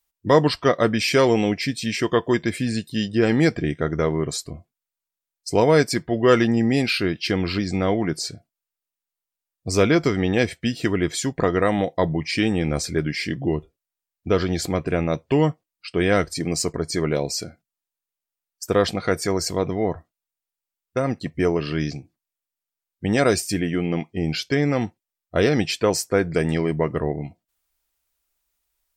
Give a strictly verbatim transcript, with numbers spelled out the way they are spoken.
Бабушка обещала научить еще какой-то физике и геометрии, когда вырасту. Слова эти пугали не меньше, чем жизнь на улице. За лето в меня впихивали всю программу обучения на следующий год, даже несмотря на то, что я активно сопротивлялся. Страшно хотелось во двор. Там кипела жизнь. Меня растили юным Эйнштейном, а я мечтал стать Данилой Багровым.